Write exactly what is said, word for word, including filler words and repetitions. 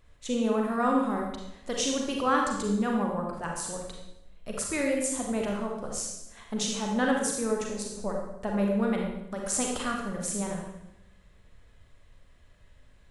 She knew in her own heart that she would be glad to do no more work of that sort. Experience had made her hopeless, and she had none of the spiritual support that made women like Saint Catherine of Siena.